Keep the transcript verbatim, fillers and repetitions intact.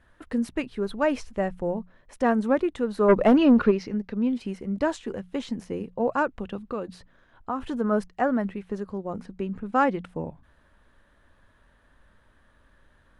Of conspicuous waste, therefore, stands ready to absorb any increase in the community's industrial efficiency or output of goods, after the most elementary physical wants have been provided for.